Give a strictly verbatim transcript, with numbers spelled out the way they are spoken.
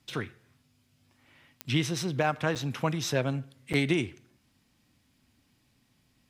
Three. Jesus is baptized in twenty-seven A D